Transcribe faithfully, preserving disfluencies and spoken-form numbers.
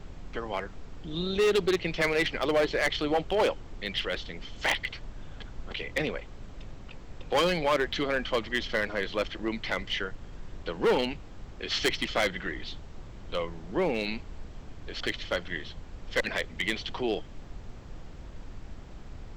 pure water. Little bit of contamination, otherwise it actually won't boil. Interesting fact. Okay, anyway. Boiling water at two hundred twelve degrees Fahrenheit is left at room temperature. The room is sixty-five degrees. The room is sixty-five degrees Fahrenheit. It begins to cool.